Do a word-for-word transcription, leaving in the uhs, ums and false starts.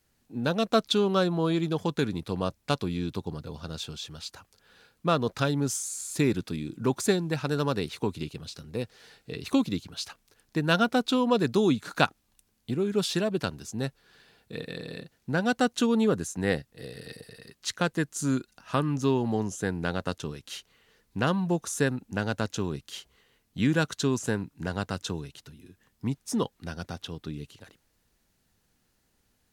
永田町が最寄りのホテルに泊まったというところまでお話をしました。まあ、あのタイムセールというろくせんえんで羽田まで飛行機で行けましたんで、えー、飛行機で行きました。で永田町までどう行くかいろいろ調べたんですね。えー、永田町にはですね、えー、地下鉄半蔵門線永田町駅、南北線永田町駅、有楽町線永田町駅というみっつの永田町という駅があります。